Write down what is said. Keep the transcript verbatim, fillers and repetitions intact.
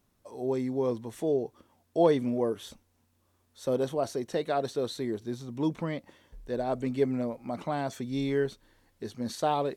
where you was before, or even worse. So that's why I say take all this stuff serious. This is a blueprint that I've been giving to my clients for years. It's been solid.